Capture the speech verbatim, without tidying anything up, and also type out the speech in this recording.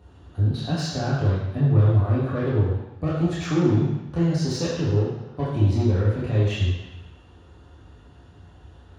are startling and well nigh incredible, but if true, they are susceptible of easy verification.